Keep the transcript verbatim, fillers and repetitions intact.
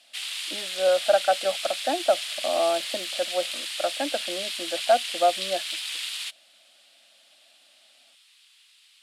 Из сорок три процентов семьдесят восемь процентов имеют недостатки во внешности.